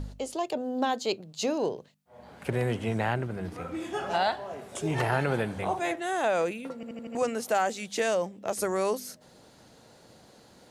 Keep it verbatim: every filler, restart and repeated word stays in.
It's like a magic jewel. Do you need a hand with anything? Huh? Do you need a hand with anything? Oh, babe, no. You won the stars, you chill. That's the rules.